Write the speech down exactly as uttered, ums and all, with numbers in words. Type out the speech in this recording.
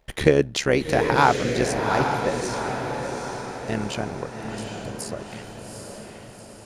good trait to have. I'm just like this. And I'm trying to work. It's like